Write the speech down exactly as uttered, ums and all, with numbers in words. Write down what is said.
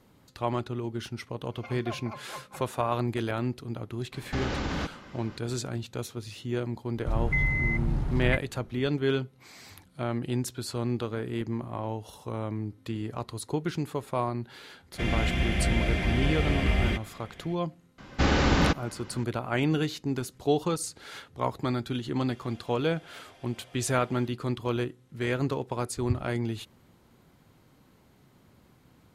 traumatologischen, sportorthopädischen Verfahren gelernt und auch durchgeführt. Und das ist eigentlich das, was ich hier im Grunde auch mehr etablieren will. Ähm, insbesondere eben auch ähm, die arthroskopischen Verfahren, zum Beispiel zum Reponieren einer Fraktur. Also zum Wiedereinrichten des Bruches braucht man natürlich immer eine Kontrolle. Und bisher hat man die Kontrolle während der Operation eigentlich